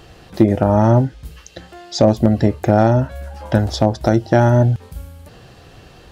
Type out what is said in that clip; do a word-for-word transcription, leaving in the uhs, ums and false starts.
tiram, saus mentega, dan saus taichan.